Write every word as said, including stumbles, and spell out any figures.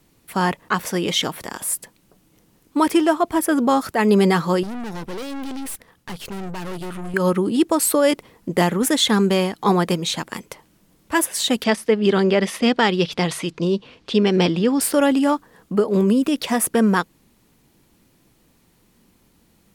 فر افزایش یافته است. ماتیلداها پس از باخت در نیمه نهایی مقابل انگلیس اکنون برای رویارویی با سوئد در روز شنبه آماده می شوند. پس از شکست ویرانگر سه بر یک در سیدنی، تیم ملی استرالیا به امید کسب مق...